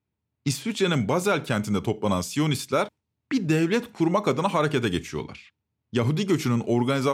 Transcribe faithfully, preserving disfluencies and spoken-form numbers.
İsviçre'nin Basel kentinde toplanan Siyonistler bir devlet kurmak adına harekete geçiyorlar. Yahudi göçünün organizasyonu